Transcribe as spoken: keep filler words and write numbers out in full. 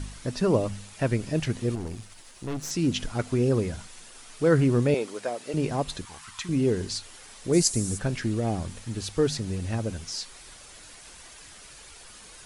Attila, having entered Italy, laid siege to Aquileia, where he remained without any obstacle for two years, wasting the country round and dispersing the inhabitants.